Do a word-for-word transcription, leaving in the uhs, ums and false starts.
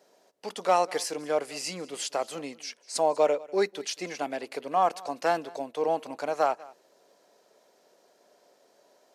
Portugal quer ser o melhor vizinho dos Estados Unidos. São agora oito destinos na América do Norte, contando com Toronto, no Canadá.